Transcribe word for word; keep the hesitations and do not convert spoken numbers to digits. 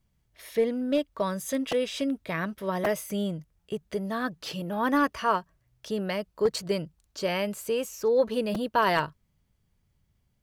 Film में concentration camp वाला scene इतना घिनौना था कि मैं कुछ दिन चैन से सो भी नहीं पाया।